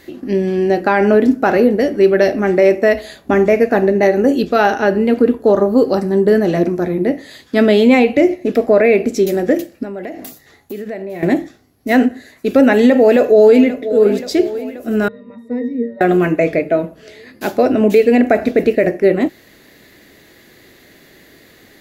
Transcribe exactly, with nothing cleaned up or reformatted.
കാണുന്നവരും പറയുന്നുണ്ട് ഇവിടെ മണ്ടയത്തെ മണ്ടയൊക്കെ കണ്ടിട്ടുണ്ടായിരുന്നത് ഇപ്പോൾ അതിനൊക്കെ ഒരു കുറവ് വന്നിട്ടുണ്ട് എന്ന് എല്ലാവരും പറയുന്നുണ്ട്. ഞാൻ മെയിനായിട്ട് ഇപ്പോൾ കുറേ ആയിട്ട് ചെയ്യുന്നത് നമ്മുടെ ഇത് തന്നെയാണ്. ഞാൻ ഇപ്പോൾ നല്ലപോലെ ഓയിൽ ഒഴിച്ച് മസാജ് ചെയ്തതാണ് മണ്ടയൊക്കെ കേട്ടോ. അപ്പോൾ മുടിയൊക്കെ ഇങ്ങനെ പറ്റി പറ്റി കിടക്കുകയാണ്.